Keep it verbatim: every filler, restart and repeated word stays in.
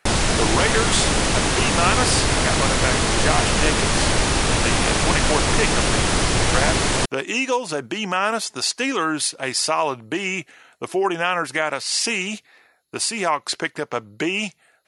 The Raiders, a B-minus, got running back Josh Jacobs, the twenty-fourth pick of the draft. The Eagles, a B-minus. The Steelers, a solid B. The forty-niners got a C. The Seahawks picked up a B.